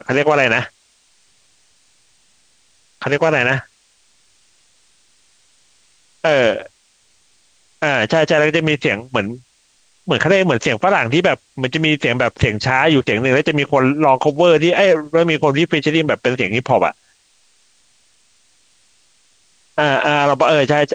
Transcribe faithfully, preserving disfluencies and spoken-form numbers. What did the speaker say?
เขาเรียกว่าอะไรนะเขาเรียกว่าอะไรนะเอออ่าใช่ใช่แล้วก็จะมีเสียงเหมือนเหมือนเขาเรียกเหมือนเสียงฝรั่งที่แบบมันจะมีเสียงแบบเสียงช้าอยู่เสียงหนึ่งแล้วจะมีคนลอง cover ที่เอ้ยแล้วมีคนที่ฟีเจอริ่งแบบเป็นเสียงฮิปฮอปอ่ะอ่าอ่าเราบอกเออใช่